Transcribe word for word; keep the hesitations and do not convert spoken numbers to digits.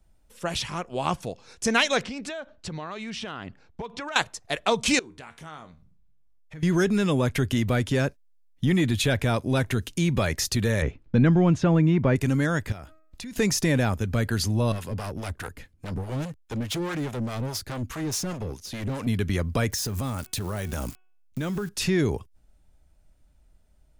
fresh hot waffle. Tonight, La Quinta, tomorrow you shine. Book direct at L Q dot com. Have you ridden an electric e-bike yet? You need to check out Lectric E-Bikes today, the number one selling e-bike in America. Two things stand out that bikers love about Lectric. Number one, the majority of their models come pre-assembled, so you don't need to be a bike savant to ride them. Number two,